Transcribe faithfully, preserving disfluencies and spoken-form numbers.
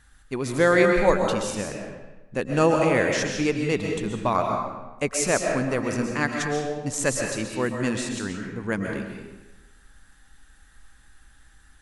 It was very important, he said, that no air should be admitted to the bottle, except when there was an actual necessity for administering the remedy.